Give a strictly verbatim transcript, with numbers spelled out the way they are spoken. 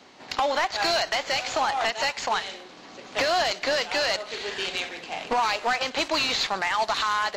Oh, well, that's so, good. That's excellent. That's, that's excellent. Good, good, good. It would be in every case. Right, right. And people use formaldehyde.